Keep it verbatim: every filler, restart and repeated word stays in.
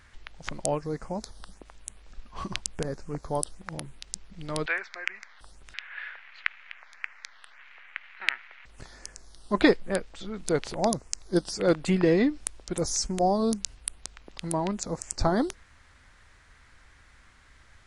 of an old record. Bad record, or nowadays maybe. Hmm. Okay, yeah, that's all. It's a delay with a small amount of time.